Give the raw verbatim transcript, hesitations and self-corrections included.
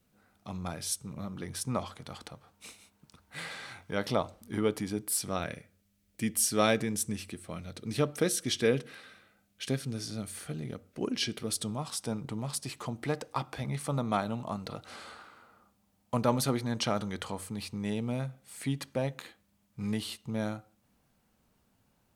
am meisten und am längsten nachgedacht habe. Ja klar, über diese zwei. Die zwei, denen es nicht gefallen hat. Und ich habe festgestellt, Steffen, das ist ein völliger Bullshit, was du machst, denn du machst dich komplett abhängig von der Meinung anderer. Und damals habe ich eine Entscheidung getroffen. Ich nehme Feedback nicht mehr